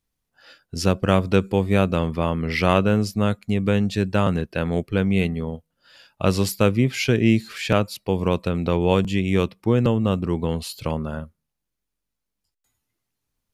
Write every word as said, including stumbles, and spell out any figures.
Zaprawdę powiadam wam, żaden znak nie będzie dany temu plemieniu. A zostawiwszy ich, wsiadł z powrotem do łodzi i odpłynął na drugą stronę.